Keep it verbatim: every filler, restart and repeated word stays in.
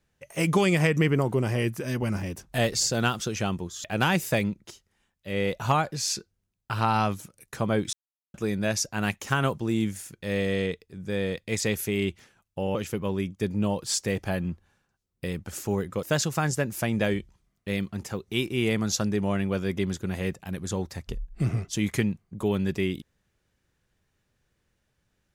going ahead, maybe not going ahead, uh, went ahead. It's an absolute shambles. And I think uh, Hearts have come out sadly in this, and I cannot believe uh, the S F A or Scottish Football League did not step in uh, before it got... Thistle fans didn't find out um, until eight a.m. on Sunday morning whether the game was going ahead, and it was all ticket. Mm-hmm. So you couldn't go on the day.